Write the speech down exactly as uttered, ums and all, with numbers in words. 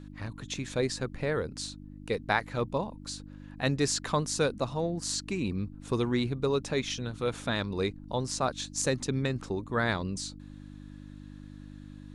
How could she face her parents, get back her box, and disconcert the whole scheme for the rehabilitation of her family on such sentimental grounds?